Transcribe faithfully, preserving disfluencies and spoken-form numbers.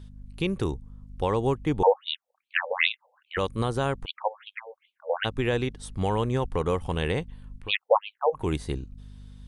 কিন্তু পৰৱৰ্তী বছৰত ৰত্নাজাৰ বনাপীৰালীত স্মৰণীয় প্ৰদৰ্শনেৰে কৰিছিল।